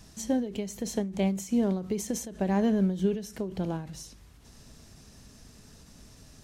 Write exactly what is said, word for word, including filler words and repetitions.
d'aquesta sentència a la peça separada de mesures cautelars.